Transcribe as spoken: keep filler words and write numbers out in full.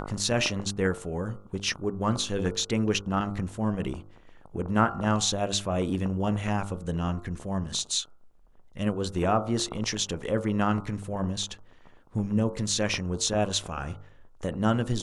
Concessions, therefore, which would once have extinguished nonconformity, would not now satisfy even one half of the nonconformists. And it was the obvious interest of every nonconformist, whom no concession would satisfy, that none of his